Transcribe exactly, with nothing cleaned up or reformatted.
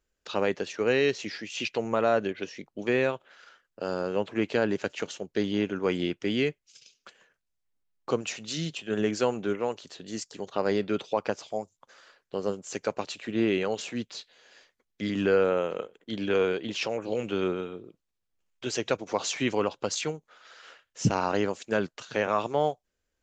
le travail est assuré. Si je suis, si je tombe malade, je suis couvert. Euh, dans tous les cas, les factures sont payées, le loyer est payé. Comme tu dis, tu donnes l'exemple de gens qui te disent qu'ils vont travailler deux, trois, quatre ans dans un secteur particulier et ensuite ils, euh, ils, euh, ils changeront de, de secteur pour pouvoir suivre leur passion. Ça arrive en final très rarement.